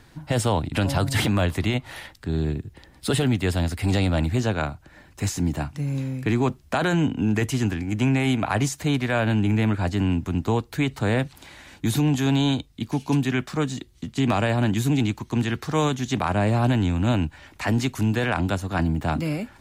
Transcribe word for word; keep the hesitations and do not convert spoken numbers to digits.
해서 이런 자극적인 말들이 그 소셜미디어상에서 굉장히 많이 회자가 됐습니다. 네. 그리고 다른 네티즌들 닉네임 아리스테일이라는 닉네임을 가진 분도 트위터에 유승준이 입국 금지를 풀어주지 말아야 하는 유승준 입국 금지를 풀어주지 말아야 하는 이유는 단지 군대를 안 가서가 아닙니다. 네.